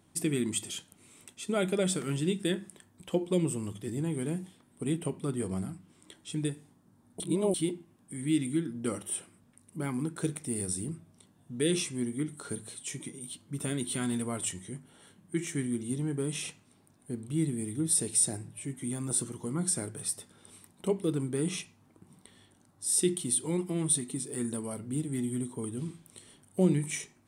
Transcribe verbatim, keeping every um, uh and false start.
de verilmiştir. Şimdi arkadaşlar öncelikle toplam uzunluk dediğine göre burayı topla diyor bana. Şimdi on iki virgül dört. Ben bunu kırk diye yazayım. beş virgül kırk. Çünkü bir tane iki haneli var çünkü. üç virgül yirmi beş ve bir virgül seksen. Çünkü yanına sıfır koymak serbest. Topladım beş. sekiz, on, on sekiz elde var. bir virgülü koydum. on üç,